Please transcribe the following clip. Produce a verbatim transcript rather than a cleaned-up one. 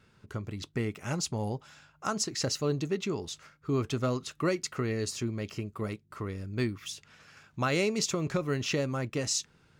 Companies big and small, and successful individuals who have developed great careers through making great career moves. My aim is to uncover and share my guests'